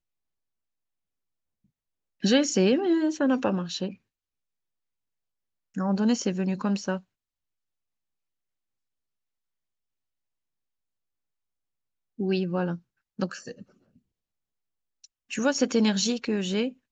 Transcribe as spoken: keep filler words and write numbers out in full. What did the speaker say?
J'ai essayé, mais ça n'a pas marché. À un moment donné, c'est venu comme ça. Oui, voilà. Donc, c'est- tu vois cette énergie que j'ai?